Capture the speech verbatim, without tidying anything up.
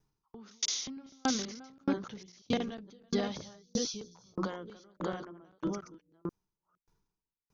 Ubushinwa, Mexico na Turukiya nabyo byashyize ku mugaragaro bwana Maduro.